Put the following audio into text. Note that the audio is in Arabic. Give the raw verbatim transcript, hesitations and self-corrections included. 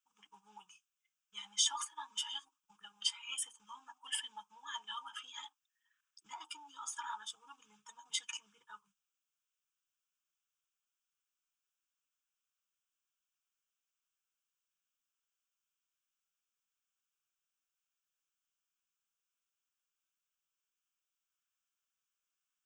والقبول. يعني الشخص لو مش لو مش حاسس ان هو مقبول في المجموعة اللي هو فيها، ده اكيد بيأثر على شعوره بالانتماء بشكل كبير قوي.